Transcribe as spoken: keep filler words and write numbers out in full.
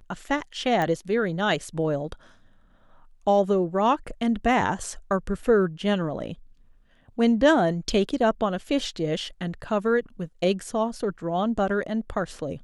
A fat shad is very nice boiled, although rock and bass are preferred generally. When done, take it up on a fish dish and cover it with egg sauce or drawn butter and parsley.